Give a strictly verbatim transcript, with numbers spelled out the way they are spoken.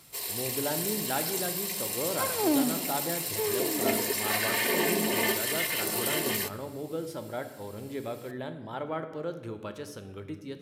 मोगलांनी लागीं लागीं सगळो राजपूताना ताब्यांत घेतले उपरांत मारवाडचो मूळ मुळाजाच राठोडान निमाणो मोगल सम्राट औरंगजेबाकडल्यान मारवाड परत घेवपाचे संघटीत यत्न